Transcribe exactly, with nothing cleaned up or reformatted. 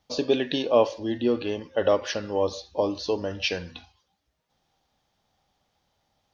The possibility of video game adoption was also mentioned.